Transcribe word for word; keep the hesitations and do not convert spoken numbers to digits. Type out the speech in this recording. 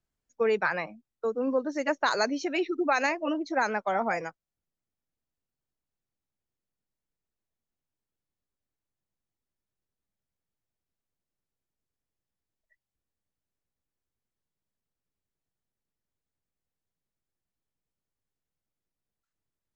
করে বানায়। তো তুমি বলতেছো এটা সালাদ হিসেবেই শুধু বানায়, কোনো কিছু রান্না করা হয় না?